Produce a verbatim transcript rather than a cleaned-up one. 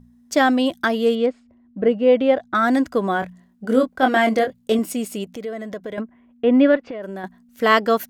Chami I A S, brigadier Anand Kumar, group commander N C C Thiruvananthapuram എന്നിവർ ചേർന്ന് flag off